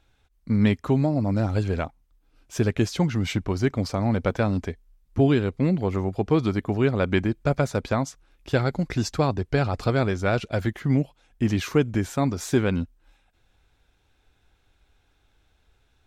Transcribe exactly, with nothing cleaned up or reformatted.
Mais comment on en est arrivé là ? C'est la question que je me suis posée concernant les paternités. Pour y répondre, je vous propose de découvrir la B D Papa Sapiens, qui raconte l'histoire des pères à travers les âges avec humour et les chouettes dessins de Sévanie.